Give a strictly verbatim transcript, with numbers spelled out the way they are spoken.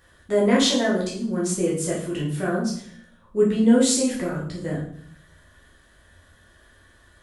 Their nationality, once they had set foot in France, would be no safeguard to them.